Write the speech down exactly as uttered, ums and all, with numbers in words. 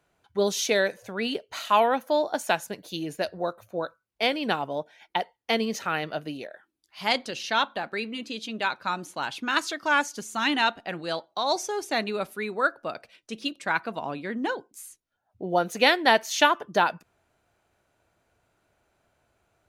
We'll share three powerful assessment keys that work for any novel at any time of the year. Head to shop.bravenewteaching.com slash masterclass to sign up, and we'll also send you a free workbook to keep track of all your notes. Once again, that's shop.